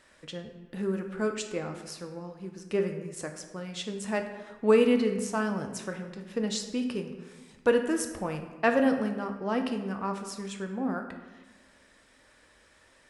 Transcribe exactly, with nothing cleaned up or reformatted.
sergeant, who had approached the officer while he was giving these explanations, had waited in silence for him to finish speaking, but at this point, evidently not liking the officer's remark,